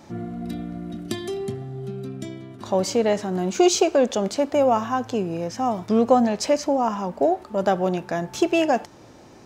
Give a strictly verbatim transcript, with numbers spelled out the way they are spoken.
거실에서는 휴식을 좀 최대화하기 위해서 물건을 최소화하고, 그러다 보니까 티비가